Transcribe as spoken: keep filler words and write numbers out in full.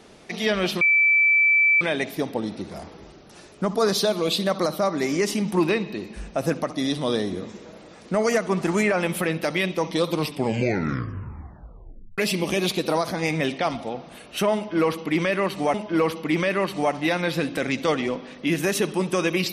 Aquí no es una elección política. No puede serlo, es inaplazable y es imprudente hacer partidismo de ello. No voy a contribuir al enfrentamiento que otros promueven. Hombres y mujeres que trabajan en el campo son los primeros, los primeros guardianes del territorio y desde ese punto de vista